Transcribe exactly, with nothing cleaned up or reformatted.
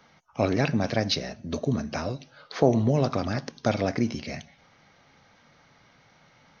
El llargmetratge documental fou molt aclamat per la crítica.